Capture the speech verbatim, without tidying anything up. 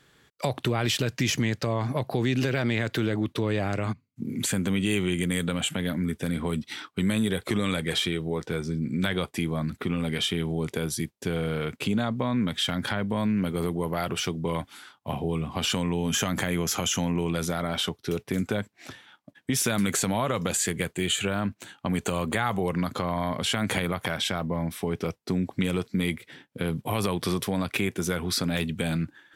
aktuális lett ismét a, a Covid, remélhetőleg utoljára. Szerintem így évvégén érdemes megemlíteni, hogy, hogy mennyire különleges év volt ez, negatívan különleges év volt ez itt Kínában, meg Shanghaiban, meg azokban a városokban, ahol hasonló, Shanghaihoz hasonló lezárások történtek. Visszaemlékszem arra a beszélgetésre, amit a Gábornak a Shanghai lakásában folytattunk, mielőtt még hazautazott volna kétezer-huszonegyben